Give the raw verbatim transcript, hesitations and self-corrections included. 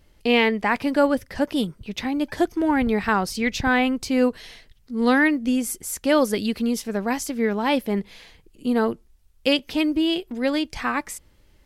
And that can go with cooking. You're trying to cook more in your house. You're trying to learn these skills that you can use for the rest of your life. And, you know, it can be really taxing